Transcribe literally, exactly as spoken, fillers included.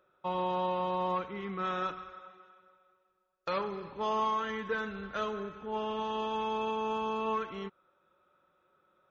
قائما أو قاعدا أو قائما